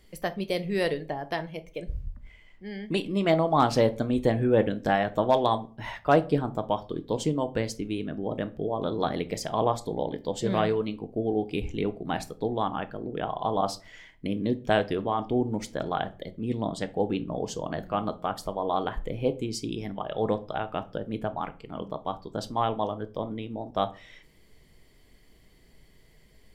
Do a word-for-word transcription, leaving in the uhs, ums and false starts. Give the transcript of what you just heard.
Sitä, että miten hyödyntää tämän hetken. Mm. Nimenomaan se, että miten hyödyntää, ja tavallaan kaikkihan tapahtui tosi nopeasti viime vuoden puolella, eli se alastulo oli tosi mm. raju, niin kuin kuuluukin, Liukumäestä tullaan aika lujaa alas, niin nyt täytyy vaan tunnustella, että, että milloin se kovin nousu on, että kannattaako tavallaan lähteä heti siihen vai odottaa ja katsoa, että mitä markkinoilla tapahtuu. Tässä maailmalla nyt on niin monta